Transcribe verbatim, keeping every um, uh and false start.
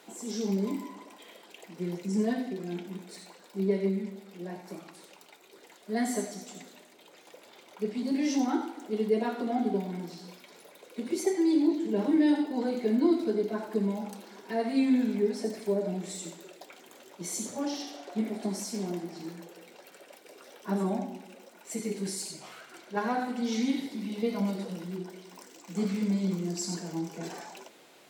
ces journées des dix-neuf et vingt août, où il y avait eu l'attente, l'incertitude. Depuis début juin et le débarquement de Normandie. Depuis cette mi-août où la rumeur courait qu'un autre débarquement avait eu lieu cette fois dans le sud. Et si proche, mais pourtant si loin de Dieu. Avant, c'était aussi la rafle des Juifs qui vivaient dans notre ville, début mai mille neuf cent quarante-quatre.